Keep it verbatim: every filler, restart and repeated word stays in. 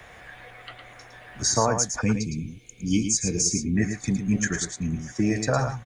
Besides painting, Yeats had a significant interest in theatre,